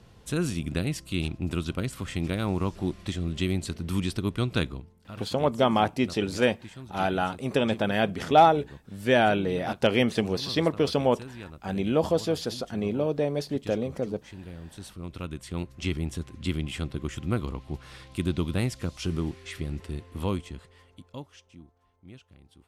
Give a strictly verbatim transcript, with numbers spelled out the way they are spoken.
Cezji Gdańskiej, drodzy Państwo, sięgają roku tysiąc dziewięćset dwudziestego piątego. פרסומות גם העתיד של זה על האינטרנט הנייד בכלל ועל אתרים שמבוססים על פרסומות. אני לא חושב, אני לא יודע אם יש לי את הלינק הזה. Sięgający swoją tradycją dziewięćset dziewięćdziesiątego siódmego roku, kiedy do Gdańska przybył święty Wojciech i ochrzcił mieszkańców